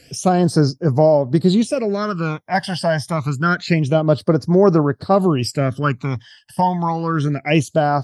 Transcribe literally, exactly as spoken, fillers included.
science has evolved? Because you said a lot of the exercise stuff has not changed that much, but it's more the recovery stuff, like the foam rollers and the ice bath.